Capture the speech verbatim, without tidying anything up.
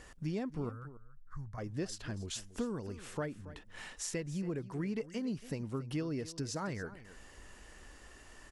The emperor, who by this time was thoroughly frightened, said he would agree to anything Virgilius desired.